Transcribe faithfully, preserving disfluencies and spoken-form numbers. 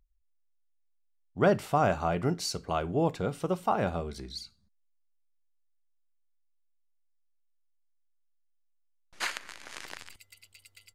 Red fire hydrants supply water for the fire hoses.